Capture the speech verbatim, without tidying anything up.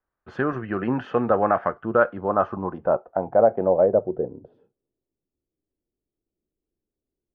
Els seus violins són de bona factura i bona sonoritat, encara que no gaire potents.